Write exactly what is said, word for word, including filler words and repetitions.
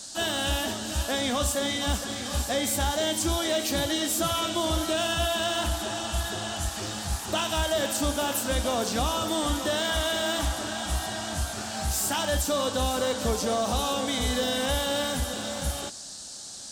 ای حسین ای سر توی کلیسا مونده، بغل تو قطرگاه جا مونده، سر تو داره کجاها میره.